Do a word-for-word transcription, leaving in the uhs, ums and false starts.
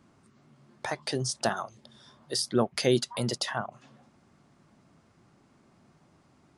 Peckenstown is located in the town.